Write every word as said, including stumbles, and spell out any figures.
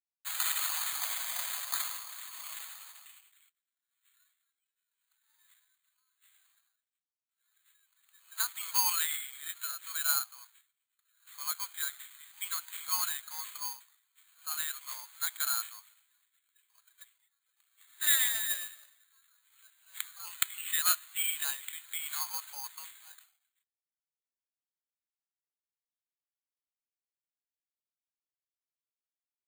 Tanto in volley in diretta da Soverato con la coppia Crispino Cingone contro Salerno Naccarato. Eh! Colpisce la stina il Crispino, lo sposo.